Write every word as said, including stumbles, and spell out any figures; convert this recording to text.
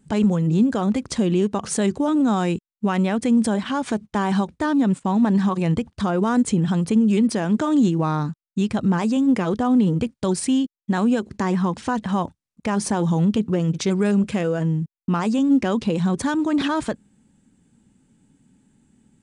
閉門演講的除了薄瑞光外，還有正在哈佛大學擔任訪問學人的台灣前行政院長江宜樺，以及馬英九當年的導師紐約大學法學教授孔吉榮 Jerome Cohen。馬英九其後參觀哈佛。